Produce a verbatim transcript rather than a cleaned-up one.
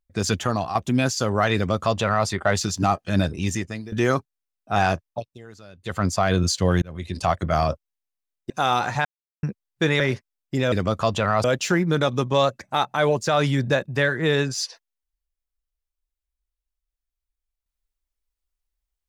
this eternal optimist. So writing a book called Generosity Crisis has not been an easy thing to do. Uh, but there's a different side of the story that we can talk about. Uh, having been a, you know, a book called Generosity, a treatment of the book, I, I will tell you that there is